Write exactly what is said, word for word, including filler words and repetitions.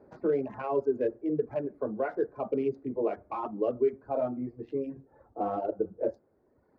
mastering houses as independent from record companies. People like Bob Ludwig cut on these machines. Uh, the, as